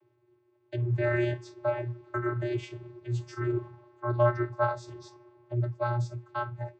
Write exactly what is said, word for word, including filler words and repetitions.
Invariance by perturbation is true for larger classes in the class of compact